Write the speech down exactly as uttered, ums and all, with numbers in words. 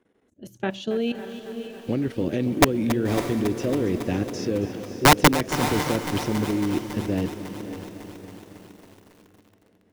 especially. Wonderful. And well, you're helping to accelerate that. So what's the next simple step for somebody that